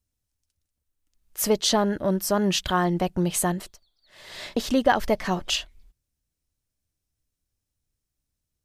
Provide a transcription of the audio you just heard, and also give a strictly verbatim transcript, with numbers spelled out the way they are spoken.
Zwitschern und Sonnenstrahlen wecken mich sanft. Ich liege auf der Couch.